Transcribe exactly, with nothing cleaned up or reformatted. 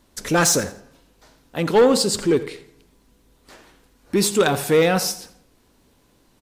Klasse, ein großes Glück, bis du erfährst,